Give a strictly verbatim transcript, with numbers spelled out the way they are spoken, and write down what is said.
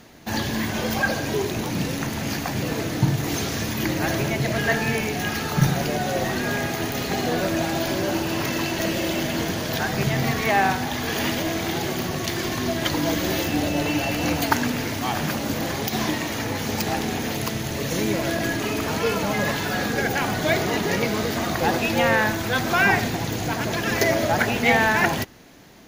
Artinya cepat lagi. Artinya nih dia. Kakinya, kakinya.